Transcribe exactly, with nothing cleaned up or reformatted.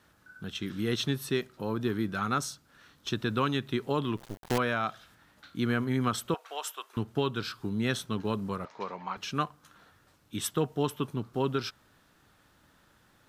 Znači, vijećnici, ovdje vi danas ćete donijeti odluku koja ima sto posto podršku mjesnog odbora Koromačno i sto posto podršku